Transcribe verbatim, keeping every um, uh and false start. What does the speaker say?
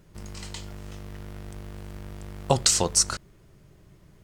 Otwock.